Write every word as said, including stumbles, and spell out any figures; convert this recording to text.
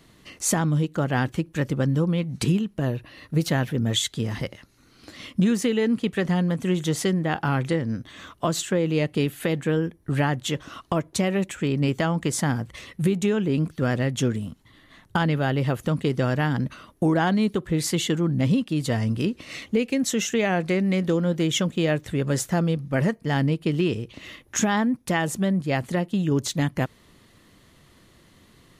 सामूहिक और आर्थिक प्रतिबंधों में ढील पर विचार विमर्श किया है। न्यूजीलैंड की प्रधानमंत्री जसिंडा आर्डर्न ऑस्ट्रेलिया के फेडरल, राज्य और टेरिटरी नेताओं के साथ वीडियो लिंक द्वारा जुड़ी। आने वाले हफ्तों के दौरान उड़ानें तो फिर से शुरू नहीं की जाएंगी, लेकिन सुश्री आर्डर्न ने दोनों देशों की अर्थव्यवस्था में बढ़त लाने के लिए ट्रांस-टास्मैन यात्रा की योजना का